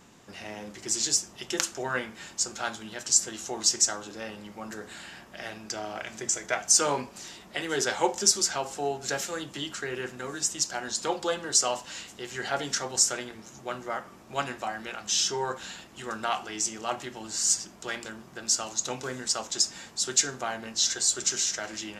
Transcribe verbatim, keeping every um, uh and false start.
in hand, because it's just, it gets boring sometimes when you have to study four to six hours a day and you wonder, and uh, and things like that. So anyways, I hope this was helpful. Definitely be creative, notice these patterns. Don't blame yourself if you're having trouble studying in one one environment. I'm sure you are not lazy. A lot of people just blame their, themselves. Don't blame yourself, just switch your environment, just switch your strategy,